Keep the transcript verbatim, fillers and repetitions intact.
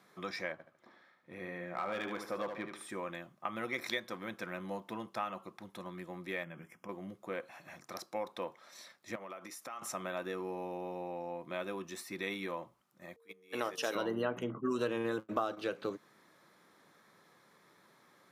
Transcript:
c'è eh, avere questa doppia opzione, a meno che il cliente ovviamente non è molto lontano. A quel punto non mi conviene, perché poi comunque eh, il trasporto, diciamo, la distanza me la devo me la devo gestire io, eh, quindi no, cioè la devi anche includere nel budget.